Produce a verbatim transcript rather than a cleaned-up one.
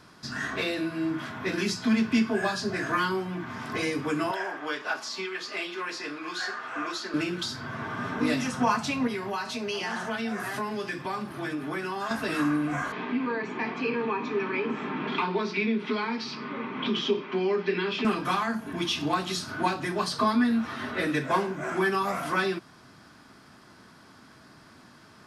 And at least twenty people was on the ground uh, with no with uh, serious injuries and losing losing limbs. Were yes. you just watching? Were you watching the? Uh... Right in front of the bomb when went off, and you were a spectator watching the race. I was giving flags to support the National Guard, which was just what they was coming, and the bomb went off right. In